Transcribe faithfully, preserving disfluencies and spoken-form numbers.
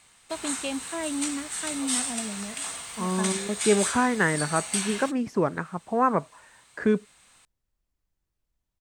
ก็เป็นเกมค่ายนี้นะค่ายนี้นะอะไรอย่างเงี้ยอ๋อนะคะเกมค่ายไหนเหรอครับจริงๆก็มีส่วนนะครับเพราะว่าแบบคือ